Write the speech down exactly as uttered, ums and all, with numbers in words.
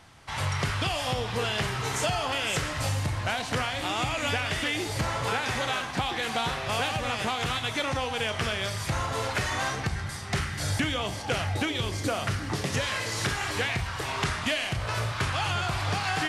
Go, Oakland. Go ahead. That's right. All right. That's, see, that's what I'm talking about. All that's right. what I'm talking about. Now get on over there, player. Do your stuff. Do your stuff. Yeah. Yeah. Yeah.